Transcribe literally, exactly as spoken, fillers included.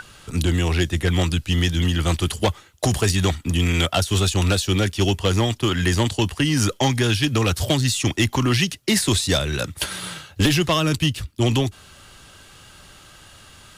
Demiurger est également depuis mai deux mille vingt-trois coprésident d'une association nationale qui représente les entreprises engagées dans la transition écologique et sociale. Les Jeux paralympiques ont donc